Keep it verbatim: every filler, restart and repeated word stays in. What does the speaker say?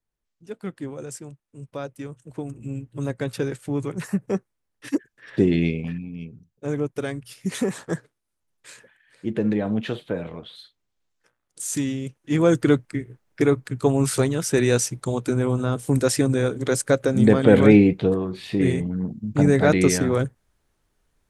Yo creo que igual así un, un patio, un- un- una cancha de fútbol, Sí, algo tranqui. y tendría muchos perros. Sí, igual creo que creo que como un sueño sería así como tener una fundación de rescate De animal igual, perritos, sí, sí, me y de gatos encantaría. igual.